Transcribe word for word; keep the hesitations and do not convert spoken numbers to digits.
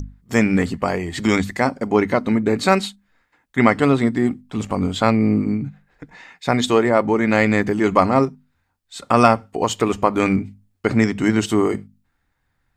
δεν έχει πάει συγκλονιστικά εμπορικά το Midnight Suns. Κρίμα κιόλας, γιατί τέλος πάντων σαν, σαν ιστορία μπορεί να είναι τελείως μπανάλ, αλλά ως τέλος πάντων παιχνίδι του είδους του